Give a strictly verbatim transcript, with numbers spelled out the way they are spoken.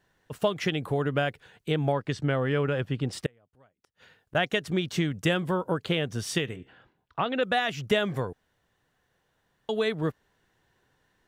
a functioning quarterback in Marcus Mariota if he can stay upright. That gets me to Denver or Kansas City. I'm going to bash Denver. Away